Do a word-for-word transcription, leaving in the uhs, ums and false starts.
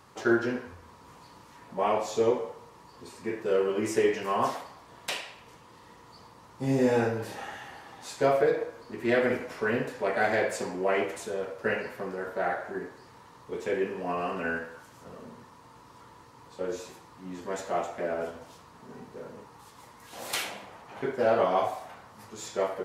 detergent, mild soap, just to get the release agent off. And scuff it. If you have any print, like I had some white uh, print from their factory, which I didn't want on there, um, so I just used my Scotch pad and uh, took that off, just scuffed it.